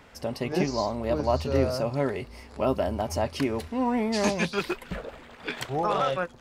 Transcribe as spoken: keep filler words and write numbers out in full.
Don't take this too long, we have was, a lot to do, uh... so hurry. Well then, that's our cue. What?